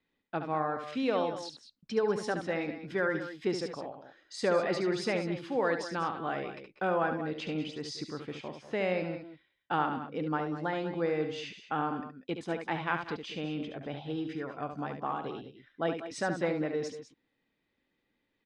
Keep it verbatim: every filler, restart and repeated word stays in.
of our fields deal with something very physical. So as you were saying before, it's not like, oh, I'm going to change this superficial thing um, in my language. Um, it's like I have to change a behavior of my body, like something that is